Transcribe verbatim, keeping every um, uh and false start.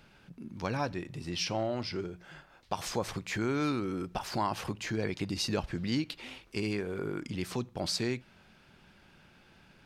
voilà, des, des échanges euh, parfois fructueux, euh, parfois infructueux avec les décideurs publics, et euh, il est faux de penser